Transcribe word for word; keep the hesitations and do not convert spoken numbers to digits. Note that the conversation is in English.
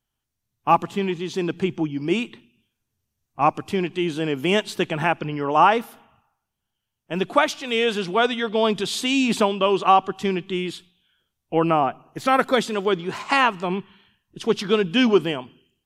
Opportunities in the people you meet. Opportunities and events that can happen in your life. And the question is, is whether you're going to seize on those opportunities or not. It's not a question of whether you have them, it's what you're going to do with them.